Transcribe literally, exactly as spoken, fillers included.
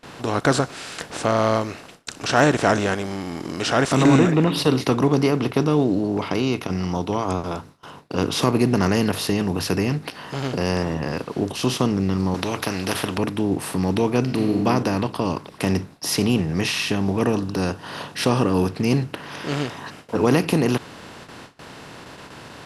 وهكذا. فمش عارف يا علي، يعني مش عارف انا مريت ايه. بنفس التجربة دي قبل كده، وحقيقي كان الموضوع آه، آه، صعب جدا عليا نفسيا وجسديا. مهم. آه، وخصوصا ان الموضوع كان داخل برضو في موضوع جد، وبعد علاقة كانت سنين، مش مجرد آه، شهر او اتنين. مهم. ولكن اللي